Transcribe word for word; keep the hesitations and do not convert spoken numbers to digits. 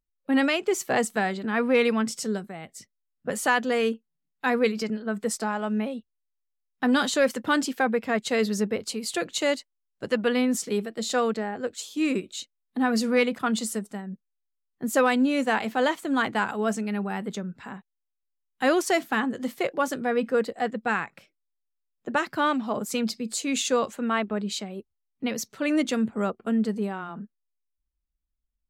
When I made this first version, I really wanted to love it. But sadly, I really didn't love the style on me. I'm not sure if the Ponte fabric I chose was a bit too structured, but the balloon sleeve at the shoulder looked huge, and I was really conscious of them. And so I knew that if I left them like that, I wasn't going to wear the jumper. I also found that the fit wasn't very good at the back. The back armhole seemed to be too short for my body shape, and it was pulling the jumper up under the arm.